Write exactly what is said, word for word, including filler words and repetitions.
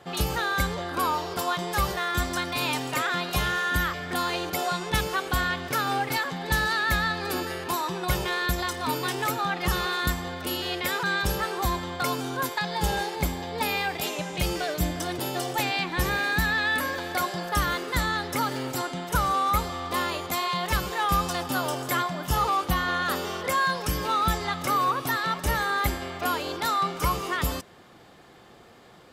มีทั้งของนวลน้องนางมาแนบกายาปล่อยบ่วงนักขบาลเขารับล้างของนวลนางละหอมมโนราพี่นางทั้งหกตกก็ตะลึงแล้วรีบบินบึงขึ้นสู่เวหาสงสารนางคนสุดท้องได้แต่รำร้องและโศกเศร้าโศการ่างวอนและขอตาพรานปล่อยน้องของฉัน